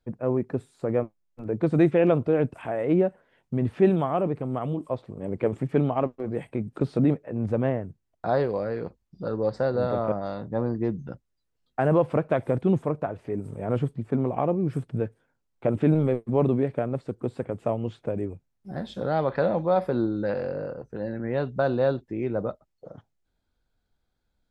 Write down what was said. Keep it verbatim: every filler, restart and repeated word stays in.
قوي، قصه جامده. القصه دي فعلا طلعت حقيقيه من فيلم عربي كان معمول اصلا، يعني كان في فيلم عربي بيحكي القصه دي من زمان. ايوه ايوه، ده البؤساء ده انت ف... جامد جدا. انا بقى اتفرجت على الكرتون واتفرجت على الفيلم، يعني انا شفت الفيلم العربي وشفت ده. كان فيلم برضه بيحكي عن نفس القصه، كانت ساعه ونص تقريبا. ماشي، انا بكلمك بقى في ال في الانميات بقى اللي هي التقيلة بقى.